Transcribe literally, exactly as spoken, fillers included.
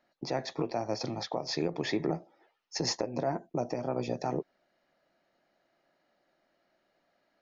ja explotades en les quals siga possible, s'estendrà la terra vegetal.